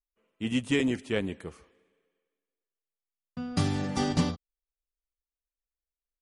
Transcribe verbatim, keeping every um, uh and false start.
и детей нефтяников.